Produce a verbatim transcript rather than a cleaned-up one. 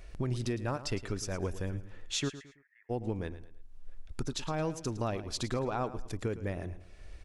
When he did not take Cosette with him, she refused the old woman. But the child's delight was to go out with the good man.